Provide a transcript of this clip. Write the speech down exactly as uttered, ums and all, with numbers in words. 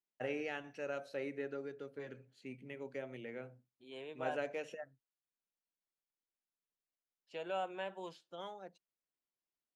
अरे ये आंसर आप सही दे दोगे तो फिर सीखने को क्या मिलेगा? ये भी बात। मजा कैसे? चलो अब मैं पूछता हूँ। अच्छा,